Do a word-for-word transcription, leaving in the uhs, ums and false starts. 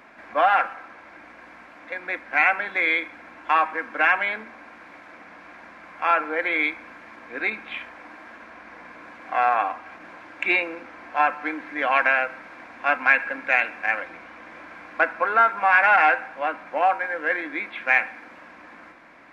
But in the family of a Brahmin or very rich uh, king or princely order or mercantile family. But Prahlad Maharaj was born in a very rich family.